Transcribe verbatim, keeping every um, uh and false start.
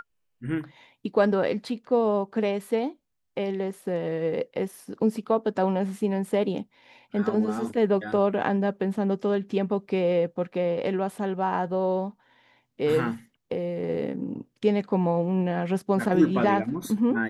Ujú. Y cuando el chico crece, él es, eh, es un psicópata, un asesino en serie. Ah, Entonces wow, este ya. doctor anda pensando todo el tiempo que porque él lo ha salvado, es, Ajá. eh, tiene como una La culpa, responsabilidad. digamos. Ujú. Ah,